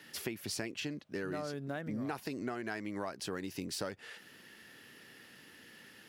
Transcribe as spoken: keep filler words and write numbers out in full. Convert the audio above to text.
It's FIFA sanctioned. There no is naming nothing, rights. no naming rights or anything. So